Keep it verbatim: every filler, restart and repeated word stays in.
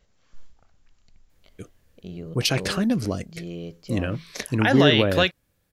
which I kind of like, you know, in a I weird like, way. Like,